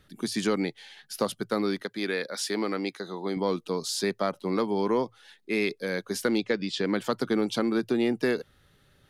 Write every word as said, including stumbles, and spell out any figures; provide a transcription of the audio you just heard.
in questi giorni sto aspettando di capire assieme a un'amica che ho coinvolto se parte un lavoro, e eh, questa amica dice: ma il fatto che non ci hanno detto niente